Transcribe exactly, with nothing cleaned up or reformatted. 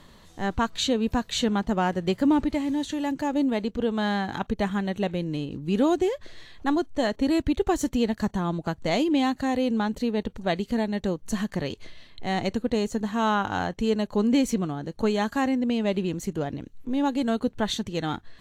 පක්ෂ විපක්ෂ මතවාද දෙකම අපිට ඇහෙනවා ශ්‍රී ලංකාවෙන්. වැඩිපුරම අපිට අහන්නට ලැබෙන්නේ විරෝධය. නමුත් තිරේ පිටුපස තියෙන කතාව මොකක්ද? ඇයි මේ ආකාරයෙන් മന്ത്രി වැටුප වැඩි කරන්නට උත්සාහ කරේ? එතකොට ඒ සඳහා තියෙන කොන්දේසි මොනවද? කොයි ආකාරයෙන්ද මේ වැඩිවීම සිදුවන්නේ? මේ වගේ නොයෙකුත් ප්‍රශ්න තියෙනවා